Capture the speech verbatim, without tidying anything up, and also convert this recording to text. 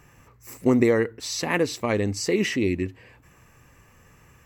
when they are satisfied and satiated